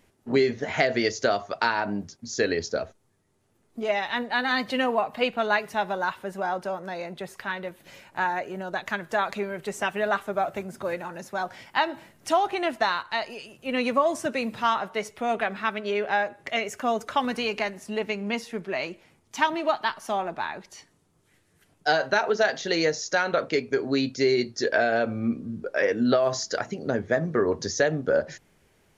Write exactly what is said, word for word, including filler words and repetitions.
with heavier stuff and sillier stuff. Yeah, and, and I, do you know what? People like to have a laugh as well, don't they? And just kind of, uh, you know, that kind of dark humour of just having a laugh about things going on as well. Um, talking of that, uh, you, you know, you've also been part of this programme, haven't you? Uh, it's called Comedy Against Living Miserably. Tell me what that's all about. Uh, that was actually a stand-up gig that we did um, last, I think, November or December.